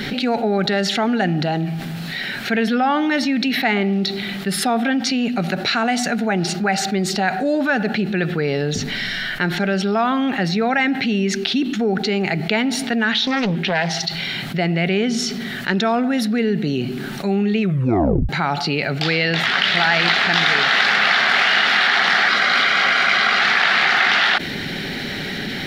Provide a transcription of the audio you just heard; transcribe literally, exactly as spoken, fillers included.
your orders from London, for as long as you defend the sovereignty of the Palace of Westminster over the people of Wales, and for as long as your M Ps keep voting against the national interest, then there is, and always will be, only one party of Wales, Plaid Cymru.